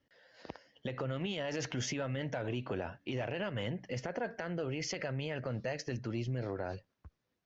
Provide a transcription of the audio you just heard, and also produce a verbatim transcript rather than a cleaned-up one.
L'economia és exclusivament agrícola i darrerament està tractant d'obrir-se camí al context del turisme rural.